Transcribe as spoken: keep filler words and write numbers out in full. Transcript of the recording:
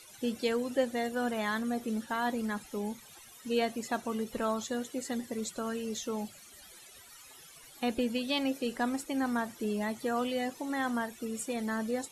δικαιούνται δε δωρεάν με την χάριν αυτού, δια της απολυτρώσεως της εν Χριστώ Ιησού. Επειδή γεννηθήκαμε στην αμαρτία και όλοι έχουμε αμαρτήσει ενάντια